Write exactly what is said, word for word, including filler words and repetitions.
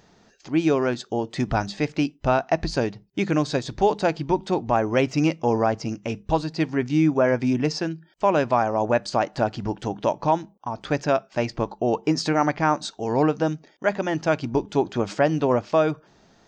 three euros or two pounds fifty per episode. You can also support Turkey Book Talk by rating it or writing a positive review wherever you listen. Follow via our website turkey book talk dot com, our Twitter, Facebook or Instagram accounts, or all of them. Recommend Turkey Book Talk to a friend or a foe.